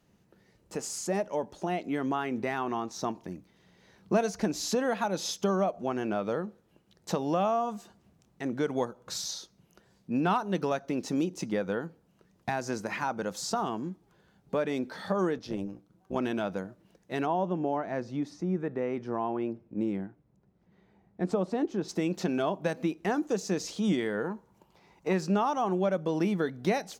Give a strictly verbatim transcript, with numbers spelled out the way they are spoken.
to set or plant your mind down on something. Let us consider how to stir up one another to love and good works, not neglecting to meet together, as is the habit of some, but encouraging one another, and all the more as you see the day drawing near. And so it's interesting to note that the emphasis here is not on what a believer gets